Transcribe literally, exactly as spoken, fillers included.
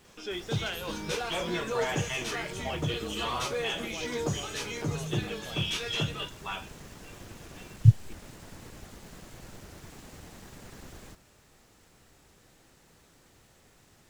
所以现在有 Governor Brad Henry appointed John Adams in the Cleveland lab.